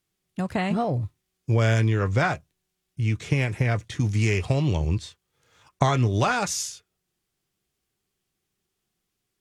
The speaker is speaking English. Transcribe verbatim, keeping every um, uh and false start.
Okay. Oh. When you're a vet, you can't have two V A home loans unless